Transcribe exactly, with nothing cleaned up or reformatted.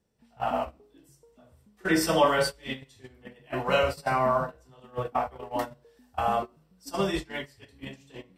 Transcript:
Uh, it's a pretty similar recipe to make an amaretto sour. It's another really popular one. Um, some of these drinks get to be interesting